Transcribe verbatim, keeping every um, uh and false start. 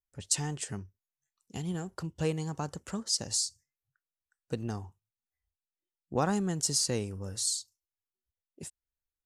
or tantrum and, you know, complaining about the process. But no. What I meant to say was, if